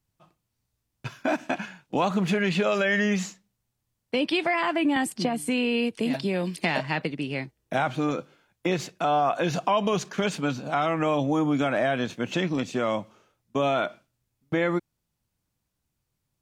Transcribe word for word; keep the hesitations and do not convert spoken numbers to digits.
Welcome to the show, ladies. Thank you for having us, Jesse. Thank yeah. you. Yeah, happy to be here. Absolutely. It's uh, it's almost Christmas. I don't know when we're going to add this particular show, but Merry